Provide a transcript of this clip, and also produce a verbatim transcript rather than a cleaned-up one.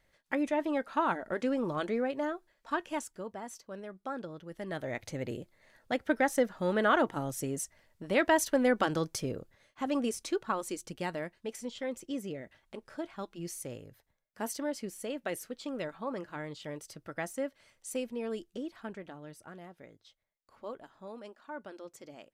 Are you driving your car or doing laundry right now? Podcasts go best when they're bundled with another activity. Like Progressive home and auto policies, they're best when they're bundled too. Having these two policies together makes insurance easier and could help you save. Customers who save by switching their home and car insurance to Progressive save nearly eight hundred dollars on average. Quote a home and car bundle today